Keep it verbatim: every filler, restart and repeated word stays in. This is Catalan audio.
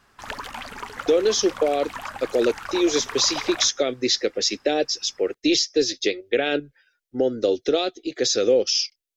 Dóna suport a col·lectius específics com discapacitats, esportistes, gent gran, món del trot i caçadors.